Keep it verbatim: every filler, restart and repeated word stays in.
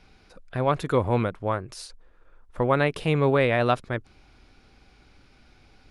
I want to go home at once, for when I came away I left my